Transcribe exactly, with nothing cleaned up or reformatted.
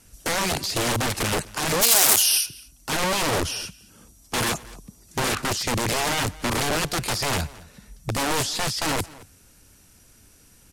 Hoy, señor Bertrand, al menos, al menos, por la, por la posibilidad, por remota que sea, de un cese